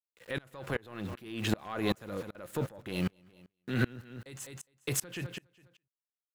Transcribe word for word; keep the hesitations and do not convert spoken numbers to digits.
N F L players don't engage the audience at a, at a football game. Mm-hmm. It's, it's, it's such a